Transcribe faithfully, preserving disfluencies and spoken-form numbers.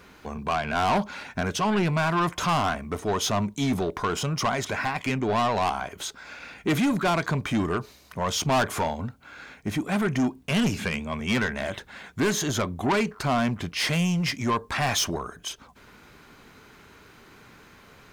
one by now, and it's only a matter of time before some evil person tries to hack into our lives. If you've got a computer or a smartphone, if you ever do anything on the internet, this is a great time to change your passwords